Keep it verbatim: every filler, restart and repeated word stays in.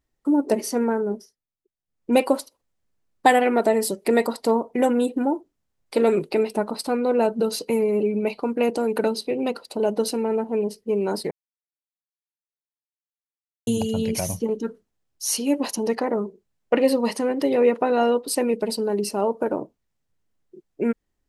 como tres semanas. Me costó, para rematar eso, que me costó lo mismo que lo que me está costando las dos, el mes completo en CrossFit, me costó las dos semanas en el gimnasio. Bastante Y caro. siento, sí, es bastante caro. Porque supuestamente yo había pagado semi personalizado, pero